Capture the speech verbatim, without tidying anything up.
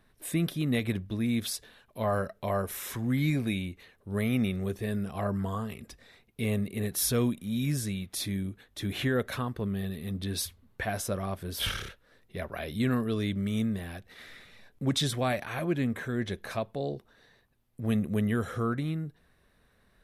thinking, negative beliefs are are freely reigning within our mind. And, and it's so easy to to hear a compliment and just pass that off as, yeah, right, you don't really mean that. Which is why I would encourage a couple, when when you're hurting,